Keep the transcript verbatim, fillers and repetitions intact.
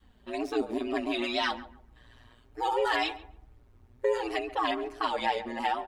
หนังสือพิมพ์มันทีหรือยังรู้ไหมเรื่องนั้นกลายเป็นข่าวใหญ่ไปแล้ว